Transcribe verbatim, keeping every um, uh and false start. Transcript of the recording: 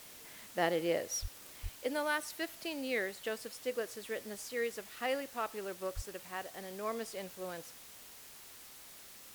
that it is. In the last fifteen years, Joseph Stiglitz has written a series of highly popular books that have had an enormous influence